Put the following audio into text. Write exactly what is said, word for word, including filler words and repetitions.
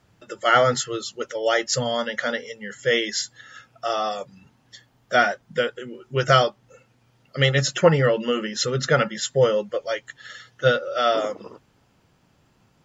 the violence was with the lights on and kind of in your face. Um, that that without, I mean, it's a twenty year old movie, so it's gonna be spoiled. But like the um,